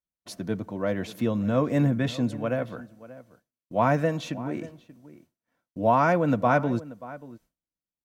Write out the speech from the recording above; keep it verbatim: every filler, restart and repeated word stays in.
The biblical writers feel no inhibitions whatever. Why then should we? Why, when the Bible is